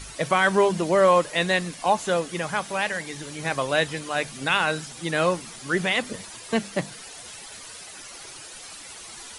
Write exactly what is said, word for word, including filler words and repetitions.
if I ruled the world. And then also, you know, how flattering is it when you have a legend like Nas, you know, revamping?